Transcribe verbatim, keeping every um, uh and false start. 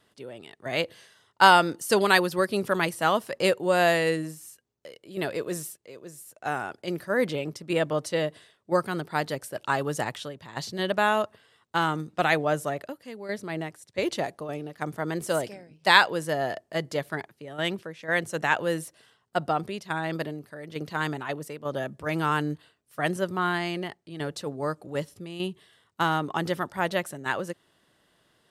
doing it, right? Um, so when I was working for myself, it was, you know, it was it was uh, encouraging to be able to work on the projects that I was actually passionate about. Um, but I was like, okay, where's my next paycheck going to come from? And so like Scary. that was a, a different feeling for sure. And so that was a bumpy time, but an encouraging time. And I was able to bring on friends of mine, you know, to work with me um, on different projects. And that was a